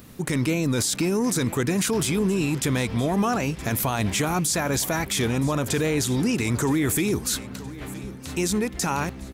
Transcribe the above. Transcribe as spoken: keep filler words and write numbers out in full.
who can gain the skills and credentials you need to make more money and find job satisfaction in one of today's leading career fields. Isn't it time